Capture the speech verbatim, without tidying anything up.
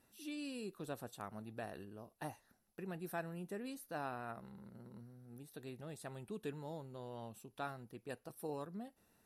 Oggi cosa facciamo di bello? Eh, prima di fare un'intervista, visto che noi siamo in tutto il mondo, su tante piattaforme,